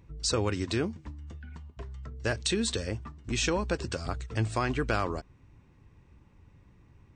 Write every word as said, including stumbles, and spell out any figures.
So what do you do? That Tuesday, you show up at the dock and find your bow right.